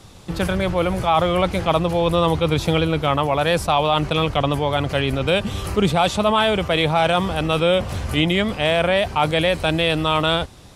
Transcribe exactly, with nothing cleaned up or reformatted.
ചട്ടനെ പോലും കാറുകളൊക്കെ കടന്നു പോകുന്നത് നമുക്ക് ദൃശ്യങ്ങളിൽ നിന്ന് കാണാം. വളരെ സാവധാനത്തിലാണ് കടന്നു പോകാൻ കഴിയുന്നത്. ഒരു ശാശ്വതമായ ഒരു പരിഹാരം എന്നത് ഇനിയും ഏറെ അകലെ തന്നെ എന്നാണ്